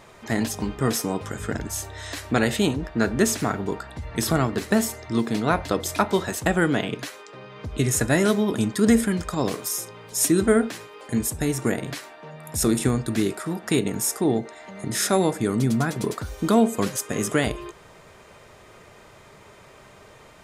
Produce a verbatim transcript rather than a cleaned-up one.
depends on personal preference, but I think that this MacBook is one of the best looking laptops Apple has ever made. It is available in two different colors, silver and space gray. So if you want to be a cool kid in school and show off your new MacBook, go for the space gray.